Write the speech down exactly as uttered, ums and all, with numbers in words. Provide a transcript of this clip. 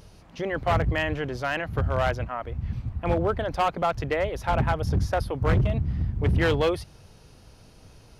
Junior Product Manager Designer for Horizon Hobby. And what we're going to talk about today is how to have a successful break-in with your Lowe's